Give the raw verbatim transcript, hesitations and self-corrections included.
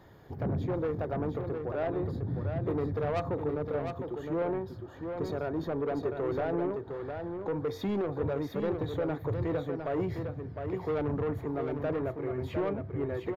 instalación de destacamentos temporales, en el trabajo con otras instituciones que se realizan durante todo el año, con vecinos de las diferentes zonas costeras del país que juegan un rol fundamental en la prevención y en la detección